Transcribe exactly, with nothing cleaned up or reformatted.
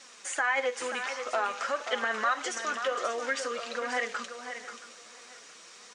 side, it's already uh, cooked, and my mom just moved over, so we can go ahead and cook.